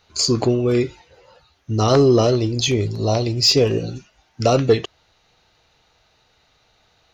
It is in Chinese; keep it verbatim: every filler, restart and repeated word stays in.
字公威，南兰陵郡兰陵县人，南北